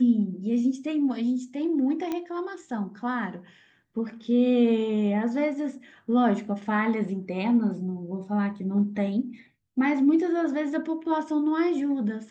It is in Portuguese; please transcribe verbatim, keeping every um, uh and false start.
Sim, e a gente tem, mu- a gente tem muita reclamação, claro, porque às vezes, lógico, falhas internas, não vou falar que não tem, mas muitas das vezes a população não ajuda,